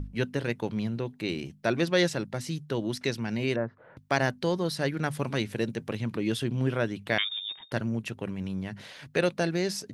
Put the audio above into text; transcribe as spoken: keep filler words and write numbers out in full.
yo te recomiendo que tal vez vayas al pasito, busques maneras. Para todos hay una forma diferente. Por ejemplo, yo soy muy radical, estar mucho con mi niña, pero tal vez